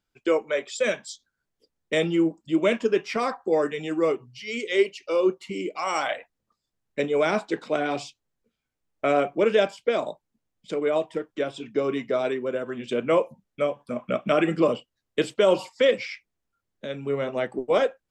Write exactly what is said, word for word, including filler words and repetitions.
don't make sense. And you, you went to the chalkboard and you wrote G H O T I. And you asked the class, uh, what did that spell? So we all took guesses, Goaty, Gotti, whatever. You said, nope, no, no, no, not even close. It spells fish. And we went like, what?